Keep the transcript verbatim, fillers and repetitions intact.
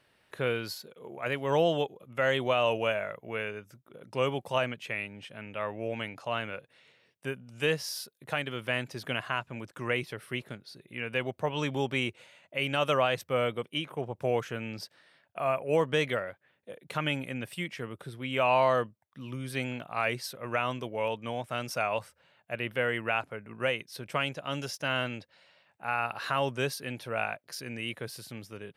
because I think we're all very well aware with global climate change and our warming climate that this kind of event is going to happen with greater frequency. You know, there will probably will be another iceberg of equal proportions uh, or bigger coming in the future, because we are losing ice around the world, north and south, at a very rapid rate. So trying to understand uh, how this interacts in the ecosystems that it